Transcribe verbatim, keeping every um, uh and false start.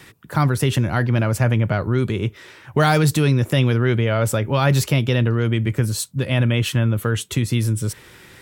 conversation and argument I was having about Ruby, where I was doing the thing with Ruby. I was like, well, I just can't get into Ruby because the animation in the first two seasons is